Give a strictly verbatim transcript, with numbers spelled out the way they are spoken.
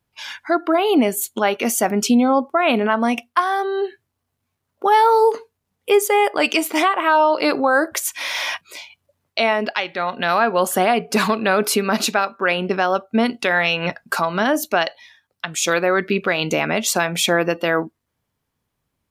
her brain is like a seventeen-year-old brain. And I'm like, um, well, is it? Like, is that how it works? And I don't know. I will say I don't know too much about brain development during comas, but I'm sure there would be brain damage. So I'm sure that there